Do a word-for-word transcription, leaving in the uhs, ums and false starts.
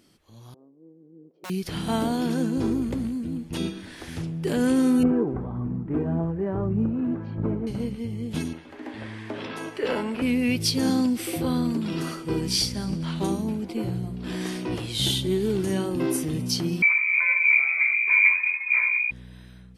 忘记他等于忘掉了一切，等于将放和想抛掉，遗失了自己。